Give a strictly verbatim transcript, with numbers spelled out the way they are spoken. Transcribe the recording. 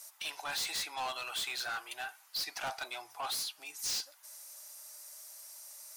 In qualsiasi modo lo si esamina, si tratta di un post-Smith